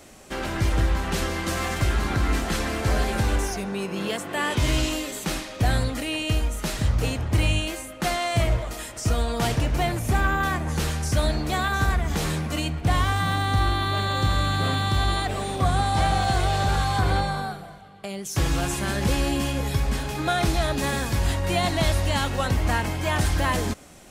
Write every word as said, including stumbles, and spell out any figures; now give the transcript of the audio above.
Si mi día está gris, tan gris y triste, solo hay que pensar, soñar, gritar. Oh, el sol va a salir mañana, tienes que aguantarte hasta el